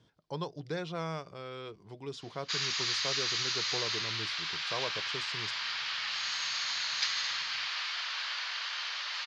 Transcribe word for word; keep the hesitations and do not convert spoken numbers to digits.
ono uderza w ogóle słuchacza, nie pozostawia żadnego pola do namysłu. To cała ta przestrzeń jest